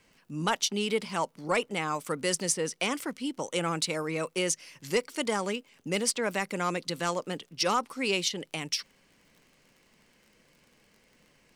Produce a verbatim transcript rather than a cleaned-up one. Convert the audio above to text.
Much needed help right now for businesses and for people in Ontario is Vic Fedeli, Minister of Economic Development, Job Creation and Trade.